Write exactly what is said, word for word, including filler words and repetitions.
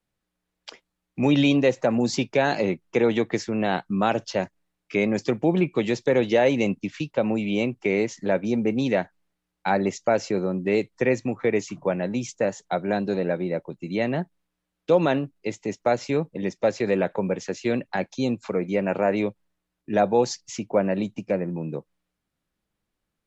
Muy linda esta música, eh, creo yo que es una marcha que nuestro público, yo espero, ya identifica muy bien, que es la bienvenida al espacio donde tres mujeres psicoanalistas, hablando de la vida cotidiana, toman este espacio, el espacio de la conversación, aquí en Freudiana Radio, la voz psicoanalítica del mundo.